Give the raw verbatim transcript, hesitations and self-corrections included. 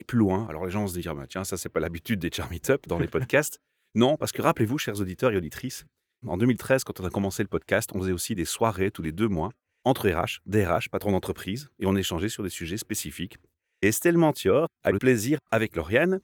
et plus loin. Alors les gens vont se dire, bah, tiens, ça, c'est pas l'habitude des Char Meetup dans les podcasts. Non, parce que rappelez-vous, chers auditeurs et auditrices, en deux mille treize, quand on a commencé le podcast, on faisait aussi des soirées tous les deux mois entre R H, des R H, patrons d'entreprise, et on échangeait sur des sujets spécifiques. Et Estelle Mantior a le plaisir, avec Lauriane,